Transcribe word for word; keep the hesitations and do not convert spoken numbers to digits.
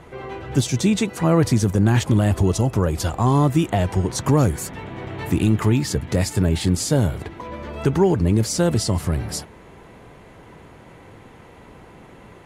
The strategic priorities of the national airport operator are the airport's growth, the increase of destinations served, the broadening of service offerings,